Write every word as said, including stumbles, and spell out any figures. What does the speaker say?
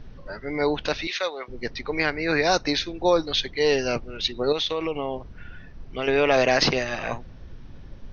A mí me gusta FIFA, pues, porque estoy con mis amigos y, ah, te hizo un gol, no sé qué, da, pero si juego solo no, no le veo la gracia